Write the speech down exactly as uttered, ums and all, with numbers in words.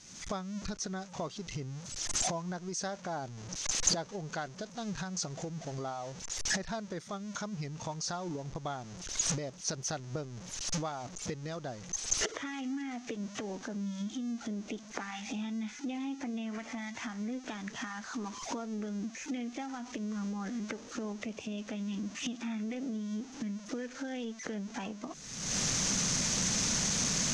ฟังทัศนะข้อคิดเห็นของนักวิชาการจากองค์การจัดตั้งทางสังคมของลาวให้ท่านไปฟังคำเห็นของชาวหลวงพระบางแบบสั้นๆเบิ่งว่าเป็นแนวใดท้ายมาเป็นโตก็มีหิ้งเพิ่นติดปลายใช่หั่นน่ะยังให้ปานในวัฒนธรรมหรือการค้าเข้ามาควบเบิ่งเนื่องจากว่าเป็นเมืองมรดกโลกแท้ๆก็ยังเฮ็ดอ่านแบบนี้มันเปิดเผยเกินไปบ่